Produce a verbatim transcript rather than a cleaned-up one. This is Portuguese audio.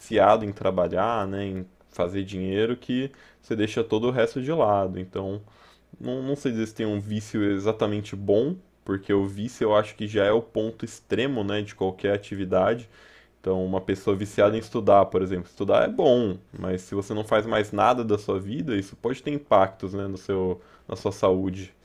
viciado em trabalhar, né, em fazer dinheiro, que você deixa todo o resto de lado. Então, não, não sei dizer se tem um vício exatamente bom, porque o vício eu acho que já é o ponto extremo, né, de qualquer atividade. Então, uma pessoa viciada em estudar, por exemplo, estudar é bom, mas se você não faz mais nada da sua vida, isso pode ter impactos, né, no seu, na sua saúde.